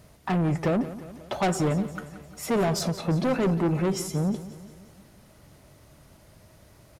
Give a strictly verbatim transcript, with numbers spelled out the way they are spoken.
Hamilton, troisième, s'élance entre deux Red Bull Racing